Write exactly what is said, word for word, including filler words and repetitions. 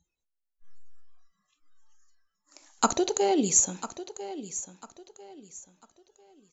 А кто такая Алиса? А кто такая Алиса? А кто такая Алиса? А кто такая Алиса?